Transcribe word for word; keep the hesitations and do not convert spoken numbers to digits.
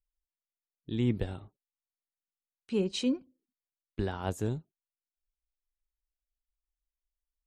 Leber. Печень. Blase.